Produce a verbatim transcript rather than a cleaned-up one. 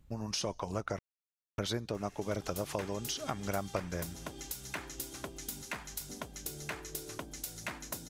un sòcol de carreus presenta una coberta de faldons amb gran pendent.